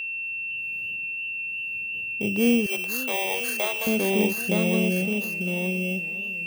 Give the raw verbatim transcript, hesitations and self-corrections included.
дизель шоу самое смешное